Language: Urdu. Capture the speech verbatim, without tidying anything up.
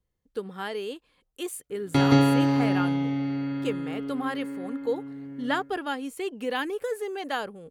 تمہارے اس الزام سے حیران ہوں کہ میں تمہارے فون کو لاپرواہی سے گرانے کا ذمہ دار ہوں۔